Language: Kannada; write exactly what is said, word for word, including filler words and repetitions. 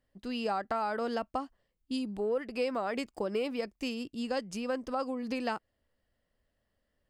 ಅಂತೂ ಈ ಆಟ ಆಡೋಲ್ಲಪ್ಪ. ಈ ಬೋರ್ಡ್ ಗೇಮ್ ಆಡಿದ್ ಕೊನೇ ವ್ಯಕ್ತಿ ಈಗ ಜೀವಂತವಾಗ್ ಉಳ್ದಿಲ್ಲ.